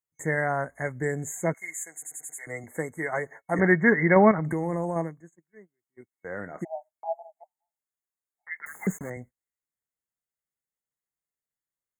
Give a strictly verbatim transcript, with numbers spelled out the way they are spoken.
Tara, have been sucky since the beginning. Thank you. I, I'm yeah. going to do it. You know what? I'm going along. I'm disagreeing with you. Fair enough. Listening.